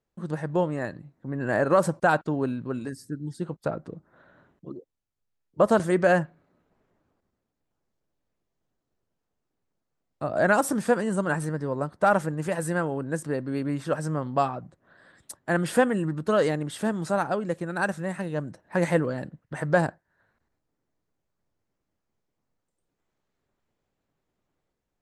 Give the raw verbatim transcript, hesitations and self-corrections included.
كنت بحبهم يعني من الرقصه بتاعته وال- والموسيقى بتاعته. بطل في ايه بقى؟ اه انا اصلا مش فاهم ايه نظام الحزيمه دي، والله كنت اعرف ان في حزيمه والناس بي- بي- بيشيلوا حزيمه من بعض. انا مش فاهم البطوله يعني، مش فاهم مصارعه قوي، لكن انا عارف ان هي حاجه جامده، حاجه حلوه يعني بحبها.